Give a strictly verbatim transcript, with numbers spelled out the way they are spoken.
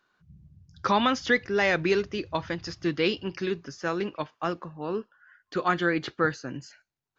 Common strict liability offenses today include the selling of alcohol to underage persons.